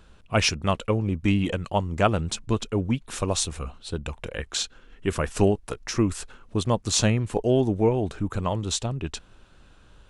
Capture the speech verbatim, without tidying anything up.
"I should not only be an ungallant, but a weak philosopher," said Doctor X, "if I thought that truth was not the same for all the world who can understand it."